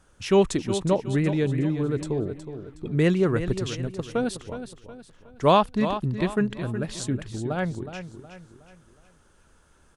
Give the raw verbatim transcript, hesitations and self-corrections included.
In short, it was not really a new will at all, but merely a repetition of the first one, drafted in different and less suitable language.